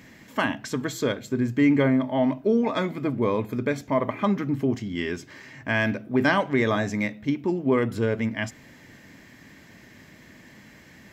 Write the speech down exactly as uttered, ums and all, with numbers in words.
facts of research that has been going on all over the world for the best part of one hundred forty years, and without realizing it, people were observing as